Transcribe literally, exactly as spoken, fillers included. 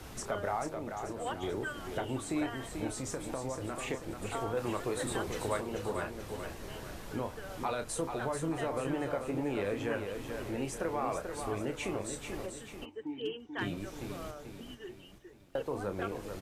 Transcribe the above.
brání černému viru, tak musí, musí se vztahovat na všechny, bez ohledu na to, jestli jsou očkovaní nebo ne. No, ale co považuji za velmi negativní je, že ministr Válek svoji nečinnost této zemi